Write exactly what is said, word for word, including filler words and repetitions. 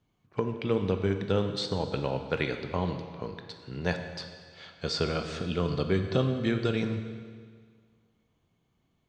Lundabygden snabel-a bredband punkt net. S R F Lundabygden bjuder in